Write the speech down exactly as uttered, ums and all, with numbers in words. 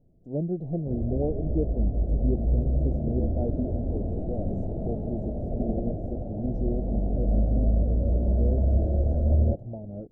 rendered Henry more indifferent to the advances made by the emperor was both his experience of usual duplicity and sincerity of that monarch,